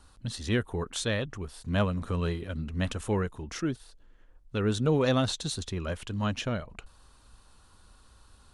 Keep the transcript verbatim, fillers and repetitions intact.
Missus Eyrecourt said, with melancholy and metaphorical truth, "There is no elasticity left in my child."